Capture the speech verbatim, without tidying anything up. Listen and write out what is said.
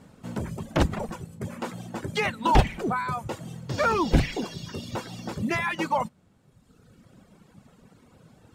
Get loose, pal. Dude! Now you gonna